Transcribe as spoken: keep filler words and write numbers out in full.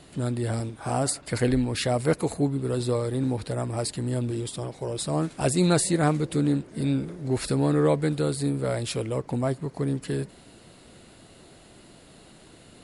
ناندیان هست که خیلی مشوق خوبی برای زائرین محترم هست که میان به استان خراسان. از این مسیر هم بتونیم این گفتمان رو راه بندازیم و انشالله کمک بکنیم که